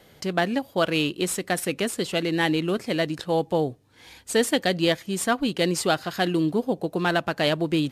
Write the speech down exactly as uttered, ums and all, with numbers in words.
te ba le gore e sekaseke sešwa lenaane lotlhe la ditlhopho se se ka diegisa go ikanisiwa ga Galungu go kokomala paka ya bobedi.